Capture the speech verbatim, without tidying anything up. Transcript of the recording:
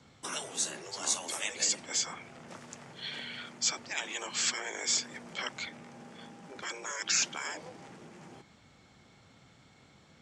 Pausen, du hast auf Ende. Besser. Was habt ihr denn hier noch Feines? Ihr Pack Granatstein.